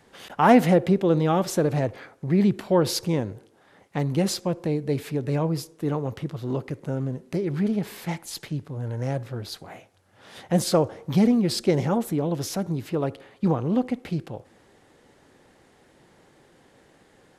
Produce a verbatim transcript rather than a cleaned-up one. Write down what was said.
I've had people in the office that have had really poor skin. And guess what they, they feel? They always they don't want people to look at them. And it, they, it really affects people in an adverse way. And so getting your skin healthy, all of a sudden you feel like you want to look at people.